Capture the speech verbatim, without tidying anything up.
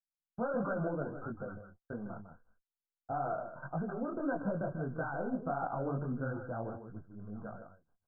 Well, it'll go more than it could be, pretty much. Uh, I think it would have been okay back in the day, but I would have been very jealous with the Amigos.